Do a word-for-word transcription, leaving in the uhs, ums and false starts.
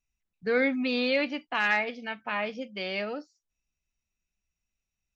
Dormiu de tarde, na paz de Deus.